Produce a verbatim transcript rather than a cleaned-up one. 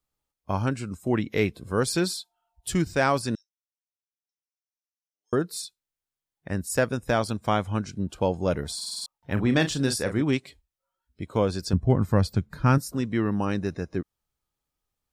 one hundred forty-eight verses, two thousand words, and seven thousand five hundred twelve letters. And we mention this every week because it's important for us to constantly be reminded that there